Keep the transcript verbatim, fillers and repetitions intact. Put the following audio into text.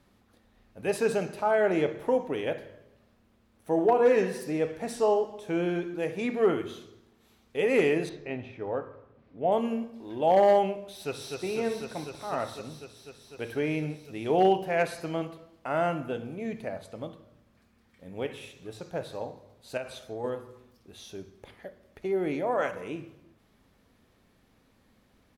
And this is entirely appropriate for what is the epistle to the Hebrews. It is, in short, one long, sustained comparison between the Old Testament and the New Testament, in which this epistle sets forth the superiority